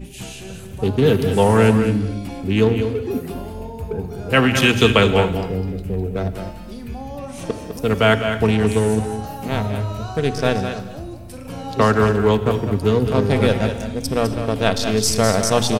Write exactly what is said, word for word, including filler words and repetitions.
They did. Lauren Leal. Every chance is by Lauren. Let's go with that. Center back, twenty years old. Yeah, pretty exciting. Starter in the World Cup for Brazil. Okay, good. That, that's what I was about that. She is start. I saw she